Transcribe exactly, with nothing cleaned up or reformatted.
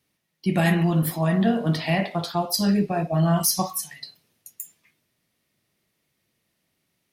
Die beiden wurden Freunde und Head war Trauzeuge bei Barnards Hochzeit.